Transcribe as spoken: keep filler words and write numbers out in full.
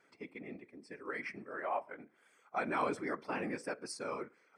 taken into consideration very often. Uh, now, as we are planning this episode,